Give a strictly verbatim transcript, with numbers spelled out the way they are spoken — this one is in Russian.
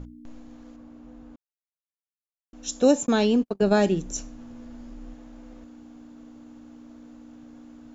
Что с моим поговорить?